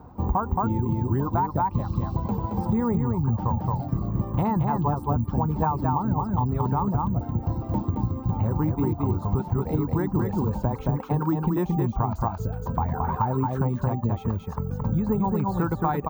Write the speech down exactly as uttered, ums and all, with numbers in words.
Part, part view, view, rear back, back camera, camera, steering wheel control, control, and has less than twenty thousand miles on the odometer. Every vehicle is put through a rigorous inspection and reconditioning process by our highly trained technicians, using only certified